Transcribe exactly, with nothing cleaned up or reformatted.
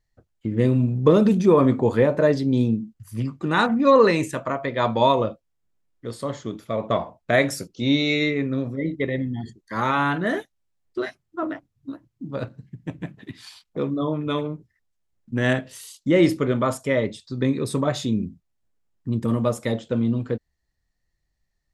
E vem um bando de homem correr atrás de mim, vi- na violência para pegar a bola, eu só chuto. Falo, tá, ó, pega isso aqui, não vem querer me machucar, né? Leva, leva, leva. Eu não, não, né? E é isso, por exemplo, basquete, tudo bem, eu sou baixinho. Então, no basquete também nunca.